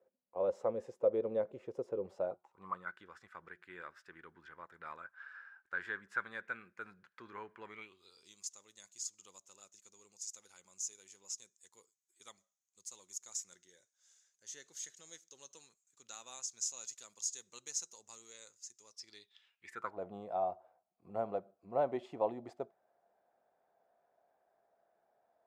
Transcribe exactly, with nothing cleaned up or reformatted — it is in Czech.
ale sami si staví jenom nějakých šest set sedm set. Oni mají nějaké vlastní fabriky a vlastně výrobu dřeva a tak dále. Takže víceméně ten, ten, tu druhou polovinu jim stavili nějaký subdodavatele a teďka to budou moci stavit Hymansy, takže vlastně jako je tam docela logická synergie. Takže jako všechno mi v tomhletom jako dává smysl, ale říkám, prostě blbě se to obhaduje v situaci, kdy vy jste tak levní a mnohem, lep, mnohem větší value byste